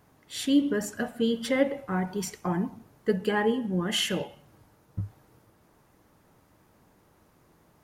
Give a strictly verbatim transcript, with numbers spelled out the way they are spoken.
She was a featured artist on "The Garry Moore Show".